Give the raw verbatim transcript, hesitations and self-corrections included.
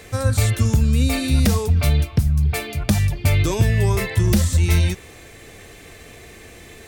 To me, oh, don't want to see you.